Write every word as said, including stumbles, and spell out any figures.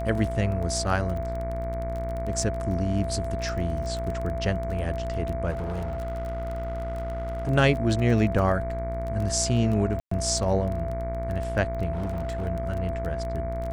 Everything was silent, except the leaves of the trees, which were gently agitated by the wind. The night was nearly dark, and the scene would have been solemn and affecting even to an uninterested